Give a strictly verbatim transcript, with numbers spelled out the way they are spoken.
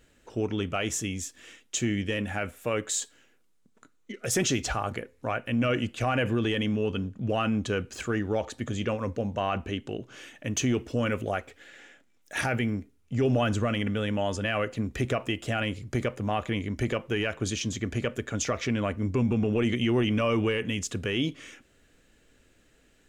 quarterly bases to then have folks essentially target, right? And no, you can't have really any more than one to three rocks because you don't want to bombard people. And to your point of like having your mind's running at a million miles an hour, it can pick up the accounting, it can pick up the marketing, it can pick up the acquisitions, it can pick up the construction, and like boom, boom, boom. What do you, you already know where it needs to be.